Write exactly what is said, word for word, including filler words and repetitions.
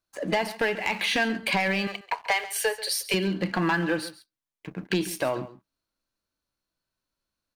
desperate action, Karen attempts to steal the commander's pistol.